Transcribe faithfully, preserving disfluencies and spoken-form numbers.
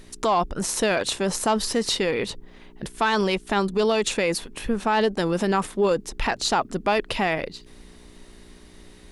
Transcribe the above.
stop and search for a substitute, and finally found willow trees which provided them with enough wood to patch up the boat carriage.